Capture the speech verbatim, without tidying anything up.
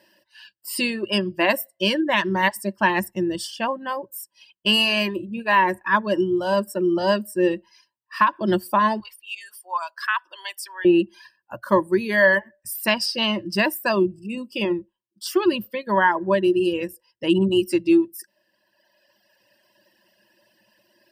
to invest in that masterclass in the show notes. And you guys, I would love to, love to hop on the phone with you for a complimentary a career session, just so you can truly figure out what it is that you need to do